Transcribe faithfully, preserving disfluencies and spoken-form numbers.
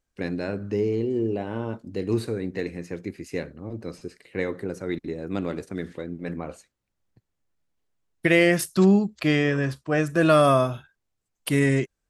aprenda de la, del uso de inteligencia artificial, ¿no? Entonces creo que las habilidades manuales también pueden mermarse. ¿Crees tú que después de la que